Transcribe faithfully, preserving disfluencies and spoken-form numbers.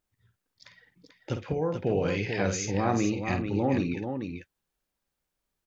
The poor boy has salami and bologna